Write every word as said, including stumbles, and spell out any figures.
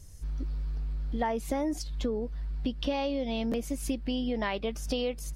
Licensed to Picayune, Mississippi, United States.